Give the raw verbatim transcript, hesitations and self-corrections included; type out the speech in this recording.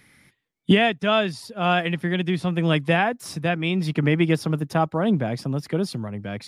Yeah, it does. Uh, and if you're going to do something like that, that means you can maybe get some of the top running backs. And let's go to some running backs.